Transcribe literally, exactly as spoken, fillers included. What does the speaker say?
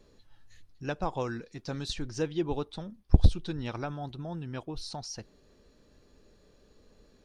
La parole est à Monsieur Xavier Breton, pour soutenir l'amendement numéro cent sept.